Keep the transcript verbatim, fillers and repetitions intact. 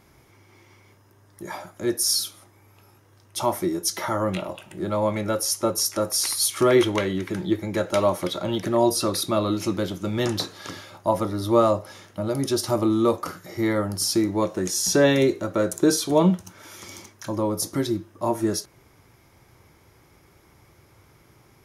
yeah, it's toffee, it's caramel, you know, I mean, that's that's that's straight away you can you can get that off it, and you can also smell a little bit of the mint of it as well. Now let me just have a look here and see what they say about this one, although it's pretty obvious.